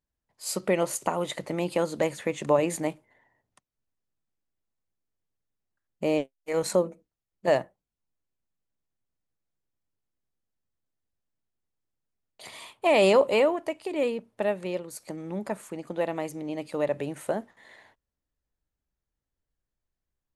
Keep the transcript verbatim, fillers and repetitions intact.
super nostálgica também, que é os Backstreet Boys, né? É, eu sou. Ah, é, eu, eu até queria ir pra vê-los, que eu nunca fui, nem quando eu era mais menina, que eu era bem fã.